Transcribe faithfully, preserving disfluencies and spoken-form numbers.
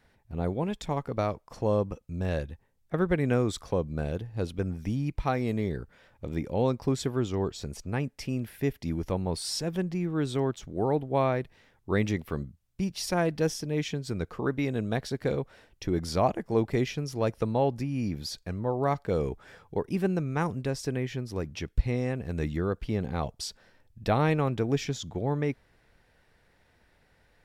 and I want to talk about Club Med. Everybody knows Club Med has been the pioneer of the all-inclusive resort since nineteen fifty, with almost seventy resorts worldwide, ranging from beachside destinations in the Caribbean and Mexico to exotic locations like the Maldives and Morocco, or even the mountain destinations like Japan and the European Alps. Dine on delicious gourmet